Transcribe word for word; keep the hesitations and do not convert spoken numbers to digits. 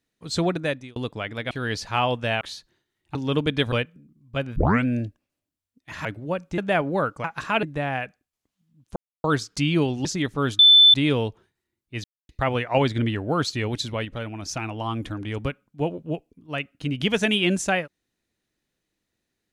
So what did that deal look like? Like, I'm curious how that's a little bit different, but, but then, like, what did that work? Like, how did that first deal, let's say your first deal is probably always going to be your worst deal, which is why you probably want to sign a long-term deal. But what, what, like, can you give us any insight?